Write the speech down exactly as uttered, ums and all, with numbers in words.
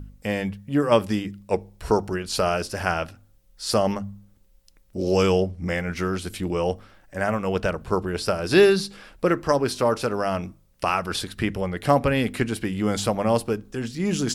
and you're of the appropriate size to have some loyal managers, if you will. And I don't know what that appropriate size is, but it probably starts at around five or six people in the company. It could just be you and someone else, but there's usually